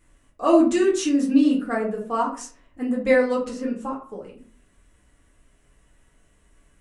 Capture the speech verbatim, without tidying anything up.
"Oh, do choose me," cried the fox, and the bear looked at him thoughtfully.